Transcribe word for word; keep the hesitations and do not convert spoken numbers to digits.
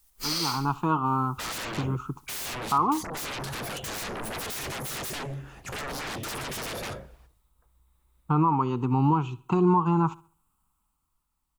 Vas-y, rien à faire, euh, je vais foutre. Ah ouais? Ah non, moi, il y a des moments, j'ai tellement rien à faire.